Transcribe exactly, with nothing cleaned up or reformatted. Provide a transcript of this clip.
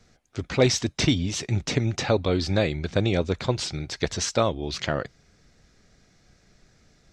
Replace the T's in Tim Talbot's name with any other consonant to get a Star Wars character.